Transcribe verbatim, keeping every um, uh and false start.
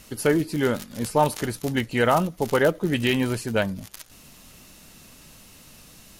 Представителю Исламской Республики Иран по порядку ведения заседания.